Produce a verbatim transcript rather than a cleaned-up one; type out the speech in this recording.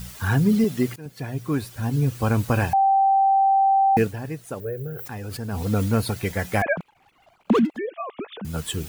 हामीले देख्न चाहेको स्थानीय परम्परा निर्धारित समयमा आयोजना हुन नसकेका कारण नछु।